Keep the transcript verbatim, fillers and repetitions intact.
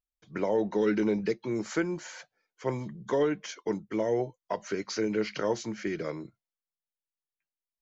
blau-goldenen Decken fünf von Gold und Blau abwechselnde Straußenfedern.